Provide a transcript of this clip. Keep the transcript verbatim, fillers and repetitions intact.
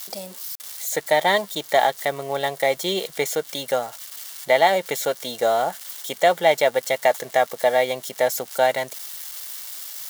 Dan sekarang kita akan mengulang kaji episod tiga. Dalam episod tiga, kita belajar bercakap tentang perkara yang kita suka dan